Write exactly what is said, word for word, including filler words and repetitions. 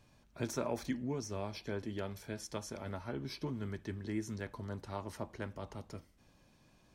Als er auf die Uhr sah, stellte Jan fest, dass er eine halbe Stunde mit dem Lesen der Kommentare verplempert hatte.